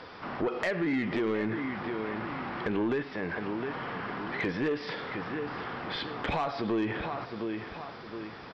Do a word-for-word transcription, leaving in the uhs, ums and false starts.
whatever you're doing, and listen, because this is possibly, possibly, possibly.